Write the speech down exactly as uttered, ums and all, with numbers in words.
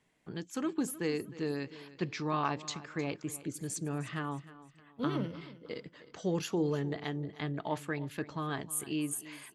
And it sort of was the the the drive to create this business know-how um, Mm. portal and and and offering for clients is